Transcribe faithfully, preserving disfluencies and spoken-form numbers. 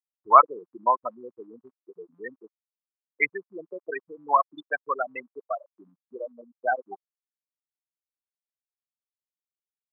Eduardo, estimados amigos oyentes y televidentes, ese ciento trece no aplica solamente para quienes quieran un cargo.